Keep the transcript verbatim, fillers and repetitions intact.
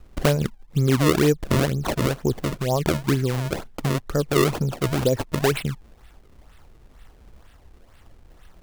then immediately appearing forth with his wonted vigilance to make preparations for his expedition.